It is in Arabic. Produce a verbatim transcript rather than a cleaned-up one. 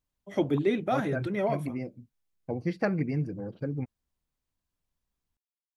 وبالليل هو باهي التلج الدنيا التلج واقفه. بين... هو مفيش تلج بينزل، هو التلج